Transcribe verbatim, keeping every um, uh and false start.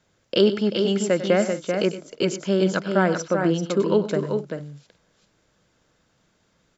A P P suggests it is paying a price for being too open.